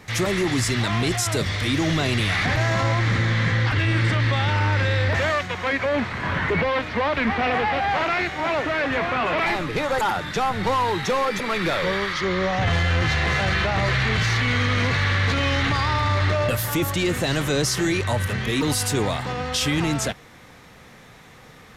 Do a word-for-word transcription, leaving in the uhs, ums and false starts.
Australia was in the midst of Beatlemania. Help! I need somebody! There are the Beatles. The ball's right in front of us. That ain't Australia, fellas. And here they are, John, Paul, George and Ringo. Close your eyes and I'll kiss you tomorrow. The fiftieth anniversary of the Beatles tour. Tune into